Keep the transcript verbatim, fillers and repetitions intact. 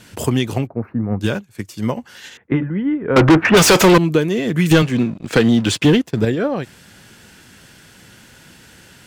Premier grand conflit mondial, effectivement. Et lui, euh, depuis un certain nombre d'années, lui vient d'une famille de spirites, d'ailleurs.